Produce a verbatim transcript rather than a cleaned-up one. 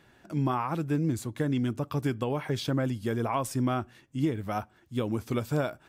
مع عدد من سكان منطقة الضواحي الشمالية للعاصمة ييرفا يوم الثلاثاء